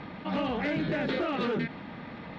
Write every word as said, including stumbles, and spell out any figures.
Oh, ain't that something?